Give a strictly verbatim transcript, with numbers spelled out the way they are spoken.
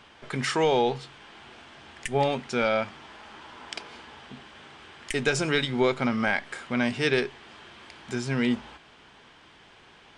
control won't uh, it doesn't really work on a Mac. When I hit it, it doesn't really